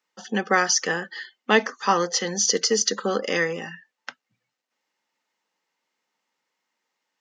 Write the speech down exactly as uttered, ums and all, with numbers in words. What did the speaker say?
Nebraska Micropolitan Statistical Area.